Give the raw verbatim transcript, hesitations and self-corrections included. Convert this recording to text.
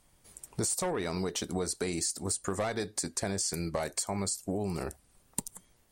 The story on which it was based was provided to Tennyson by Thomas Woolner.